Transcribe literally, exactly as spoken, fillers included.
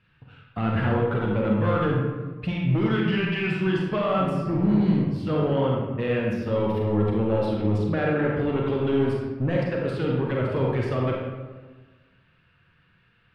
on how it could have been averted, Pete Buttigieg's response, so on and so forth. We'll also do a smattering of political news. Next episode, we're going to focus on the